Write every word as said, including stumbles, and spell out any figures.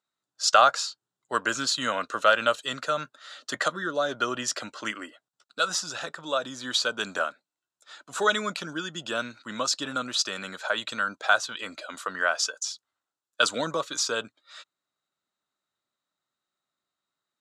Stocks or business you own provide enough income to cover your liabilities completely. Now, this is a heck of a lot easier said than done. Before anyone can really begin, we must get an understanding of how you can earn passive income from your assets. As Warren Buffett said,